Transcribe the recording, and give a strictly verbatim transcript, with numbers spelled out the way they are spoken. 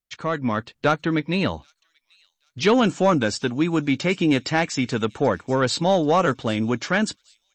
card marked Doctor McNeil. Joe informed us that we would be taking a taxi to the port where a small waterplane would transport